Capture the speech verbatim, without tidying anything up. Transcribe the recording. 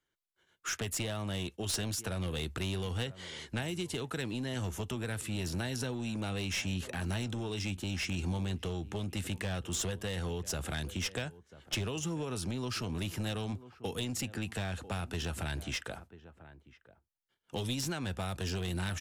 V špeciálnej osemstranovej prílohe nájdete okrem iného fotografie z najzaujímavejších a najdôležitejších momentov pontifikátu svätého otca Františka či rozhovor s Milošom Lichnerom o encyklikách pápeža Františka. O význame pápežovej návštevy